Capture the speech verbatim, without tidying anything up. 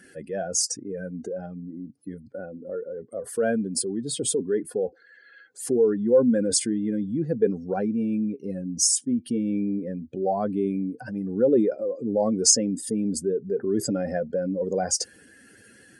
a guest and um, you um, are our friend. And so we just are so grateful for your ministry. You know, you have been writing and speaking and blogging, I mean, really uh, along the same themes that, that Ruth and I have been over the last